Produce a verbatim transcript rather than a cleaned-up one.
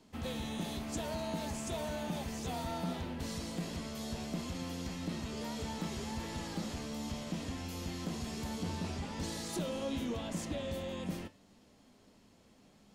So you are scared.